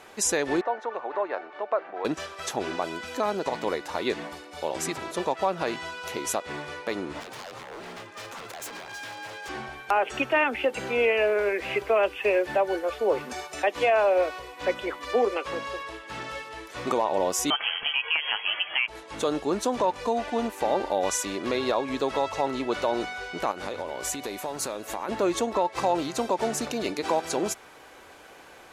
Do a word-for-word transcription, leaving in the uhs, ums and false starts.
社會當中嘅好多人都不滿，從民間嘅角度嚟睇，俄羅斯同中國關係其實並唔好。С Китаем все-таки ситуация довольно сложная, хотя таких бурных。佢話俄羅斯，儘管中國高官訪俄時未有遇到過抗議活動，但喺俄羅斯地方上反對中國抗議中國公司經營嘅各種